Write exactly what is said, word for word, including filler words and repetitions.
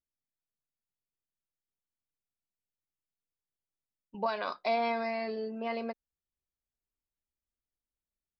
Bueno, eh, el- mi alimentación